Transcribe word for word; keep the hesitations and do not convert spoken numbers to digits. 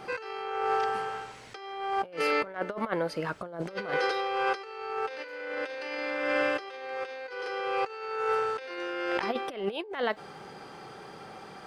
Eso, con las dos manos, hija, con las dos manos. Ay, qué linda la...